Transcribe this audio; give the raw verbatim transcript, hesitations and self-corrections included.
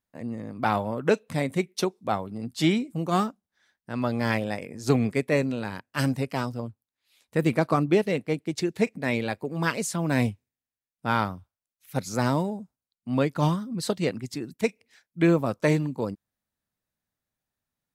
Bảo Đức hay Thích Trúc, Bảo Trí, không có, mà Ngài lại dùng cái tên là An Thế Cao thôi. Thế thì các con biết đấy, cái, cái chữ Thích này là cũng mãi sau này à, Phật giáo mới có, mới xuất hiện cái chữ Thích đưa vào tên của